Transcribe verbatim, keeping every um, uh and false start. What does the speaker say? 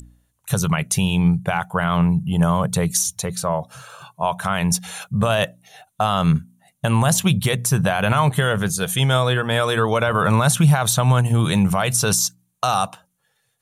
because of my team background, you know, it takes takes all all kinds. But um, unless we get to that, and I don't care if it's a female leader, male leader, whatever, unless we have someone who invites us up